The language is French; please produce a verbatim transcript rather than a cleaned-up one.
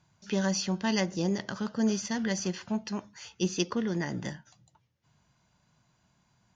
D'inspiration palladienne, reconnaissable à ses frontons et ses colonnades.